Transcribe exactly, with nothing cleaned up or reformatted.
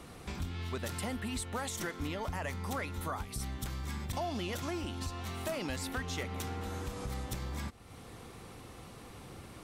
with a ten-piece breast strip meal at a great price. Only at Lee's, famous for chicken.